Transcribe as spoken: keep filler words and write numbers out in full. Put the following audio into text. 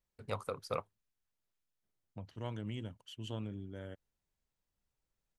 اكتر بصراحه. مطروح جميلة خصوصا